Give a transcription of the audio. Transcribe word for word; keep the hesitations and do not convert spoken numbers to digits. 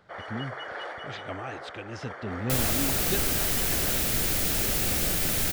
avec nous. Moi, je suis comme, ah, tu connais cette tune-là?